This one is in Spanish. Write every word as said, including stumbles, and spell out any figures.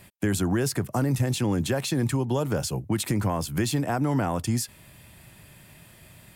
There's a risk of unintentional injection into a blood vessel, which can cause vision abnormalities,